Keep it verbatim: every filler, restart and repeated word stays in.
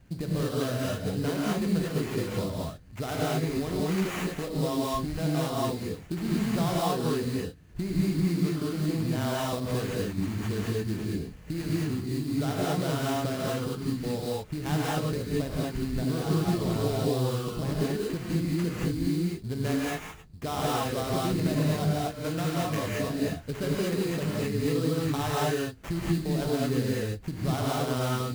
Essentially, it's like they really hire two people every day to drive around